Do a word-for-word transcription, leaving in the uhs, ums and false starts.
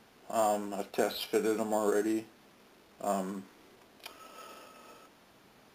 Um, I've test fitted them already. Um,